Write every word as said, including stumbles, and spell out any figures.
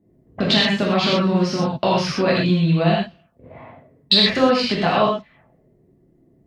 to często wasze rozmowy są oschłe i leniwe, że ktoś pyta o